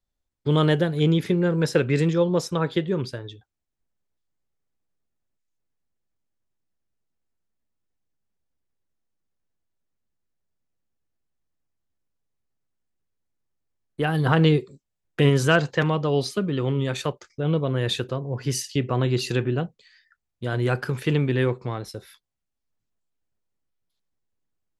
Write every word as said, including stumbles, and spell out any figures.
Buna neden? En iyi filmler mesela birinci olmasını hak ediyor mu sence? Yani hani benzer temada olsa bile onun yaşattıklarını bana yaşatan, o hissi bana geçirebilen yani yakın film bile yok maalesef.